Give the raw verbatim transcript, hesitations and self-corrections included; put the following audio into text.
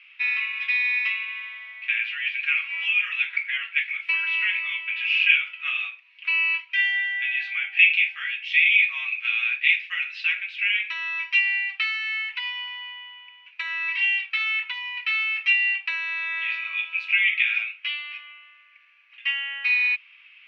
Okay, so we're using kind of a floater lick up here. I'm picking the first string open to shift up. And using my pinky for a G on the eighth fret of the second string. Using the open string again.